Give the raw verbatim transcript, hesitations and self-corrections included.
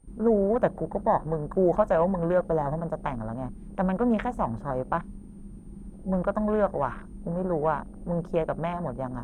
รู้แต่กูก็บอกมึงกูเข้าใจว่ามึงเลือกไปแล้วเพราะมันจะแต่งแล้วไงแต่มันก็มีแค่สองช้อยปะมึงก็ต้องเลือกว่ะกูไม่รู้อ่ะมึงเคลียร์กับแม่หมดยังอ่ะ